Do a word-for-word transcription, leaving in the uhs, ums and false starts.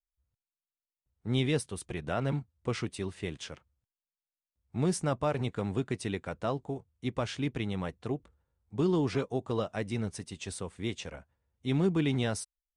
«Невесту с приданым», — пошутил фельдшер. Мы с напарником выкатили каталку и пошли принимать труп. Было уже около одиннадцати часов вечера, и мы были не особо